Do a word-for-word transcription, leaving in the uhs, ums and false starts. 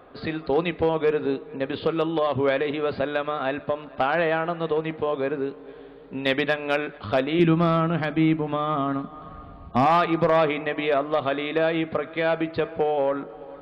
സിൽ തോന്നിപ്പോകരുത്. നബി സല്ലല്ലാഹു അലൈഹി വസല്ലമ അല്പം താഴെയാണെന്ന് തോന്നിപ്പോകരുത്. നബി തങ്ങൾ ഖലീലുമാണ്, ഹബീബുമാണ്. ആ ഇബ്രാഹിം നബിയെ അല്ലാഹു ഖലീലായി പ്രഖ്യാപിച്ചപ്പോൾ